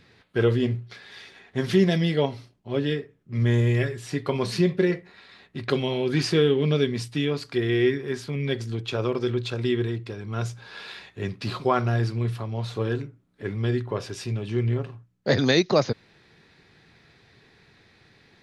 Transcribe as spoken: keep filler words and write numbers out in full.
Pero bien, en fin, amigo, oye, me, sí, como siempre, y como dice uno de mis tíos, que es un ex luchador de lucha libre y que además en Tijuana es muy famoso él, el médico asesino Junior. El médico hace